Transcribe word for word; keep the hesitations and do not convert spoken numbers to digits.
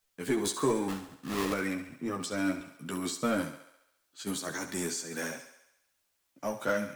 if it was cool, you would let him, you know what I'm saying, do his thing. She was like, I did say that. Okay.